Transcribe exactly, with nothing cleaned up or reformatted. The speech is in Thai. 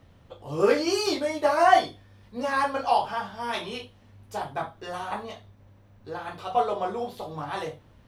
เฮ้ยไม่ได้งานมันออกฮ่าๆอย่างนี้จัดแบบร้านเนี่ยร้านพระบรมรูปทรงม้าเลย